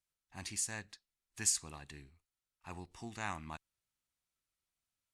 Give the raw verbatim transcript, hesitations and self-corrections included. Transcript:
And he said, This will I do, I will pull down my